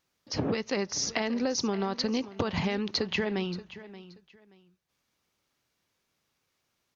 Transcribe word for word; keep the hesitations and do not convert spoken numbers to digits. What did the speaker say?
with its endless monotony put him to dreaming.